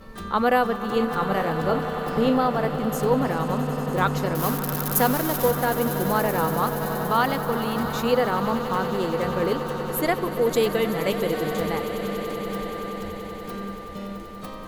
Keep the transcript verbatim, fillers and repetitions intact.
அமராவதியின் அமரரங்கம், பீமாவரத்தின் சோமராமம், திராட்சரமம், சமர்லகோட்டாவின் குமாரராமா, பாலகொல்லியின் க்ஷீரராமம் ஆகிய இடங்களில் சிறப்பு பூஜைகள் நடைபெறுகின்றன.